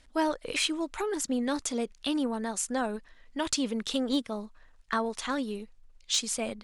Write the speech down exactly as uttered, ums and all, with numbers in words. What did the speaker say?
Well, if you will promise me not to let anyone else know, not even King Eagle, I will tell you, she said.